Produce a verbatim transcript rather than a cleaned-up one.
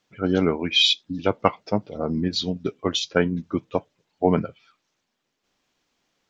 Impériale russe, il appartint à la maison de Holstein-Gottorp-Romanov.